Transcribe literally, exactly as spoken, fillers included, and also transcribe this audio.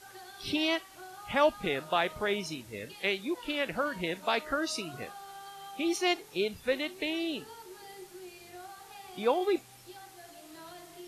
can't help him by praising him, and you can't hurt him by cursing him. He's an infinite being. The only